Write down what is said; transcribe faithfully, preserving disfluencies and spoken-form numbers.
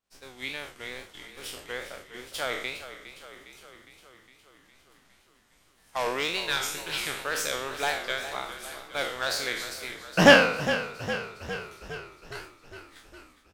So we learn we should pray Chagi. Oh really nice. First ever black girl. Wow. Congratulations to you.